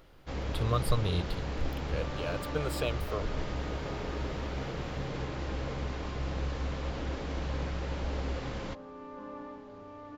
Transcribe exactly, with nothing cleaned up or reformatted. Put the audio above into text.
Two months on the eighteenth. Good. Yeah, it's been the same for...